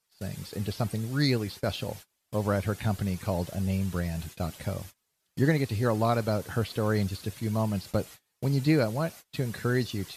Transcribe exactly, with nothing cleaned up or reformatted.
things into something really special over at her company called a name brand dot co. You're going to get to hear a lot about her story in just a few moments, but when you do, I want to encourage you